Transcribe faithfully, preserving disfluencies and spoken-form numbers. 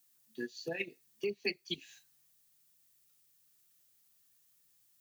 de seuil d'effectif.